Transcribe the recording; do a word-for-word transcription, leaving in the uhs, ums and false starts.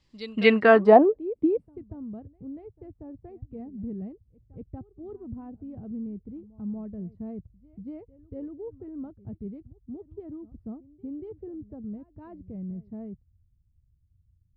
जिनकर जन्म तीस सितंबर उन्नैस सए सड़सठि के भेलनि, एकटा पूर्व भारतीय अभिनेत्री आ मॉडल छथि जे तेलुगु फिल्मक अतिरिक्त मुख्य रूपसँ हिंदी फिल्म सभमे काज कयने छथि।